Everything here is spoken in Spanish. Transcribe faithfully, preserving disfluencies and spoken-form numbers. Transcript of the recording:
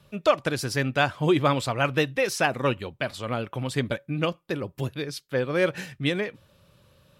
Thor trescientos sesenta, hoy vamos a hablar de desarrollo personal, como siempre, no te lo puedes perder. Viene